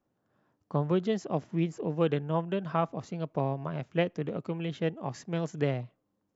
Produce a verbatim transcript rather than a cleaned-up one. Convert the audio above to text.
convergence of winds over the northern half of Singapore might have led to the accumulation of smells there